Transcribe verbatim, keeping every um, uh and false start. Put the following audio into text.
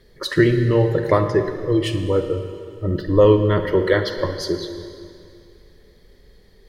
extreme North Atlantic Ocean weather, and low natural gas prices.